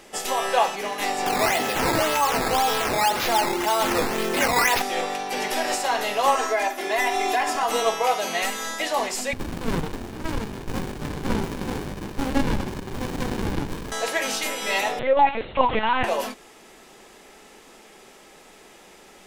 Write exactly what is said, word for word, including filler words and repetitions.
It's fucked up, you don't answer the phone. If you don't want to call me outside the condo, you don't have to. But you could have signed an autograph for Matthew. That's my little brother, man. He's only six. That's pretty shitty, man. You're like his fucking idol.